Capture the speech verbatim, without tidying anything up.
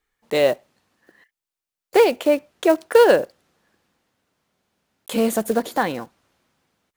で、で、結局、警察が来たんよ。